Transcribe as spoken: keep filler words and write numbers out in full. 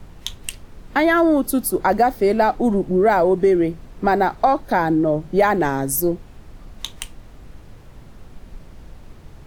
Anyanwụ ụtụtụ agafeela urukpuru a obere, mana ọ ka nọ ya n'azụ.